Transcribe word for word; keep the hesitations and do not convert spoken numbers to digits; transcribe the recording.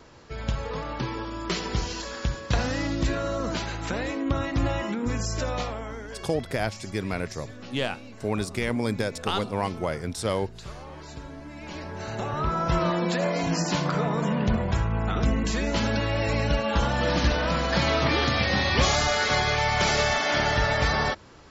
It's cold cash to get him out of trouble. Yeah. For when his gambling debts go, went the wrong way. And so...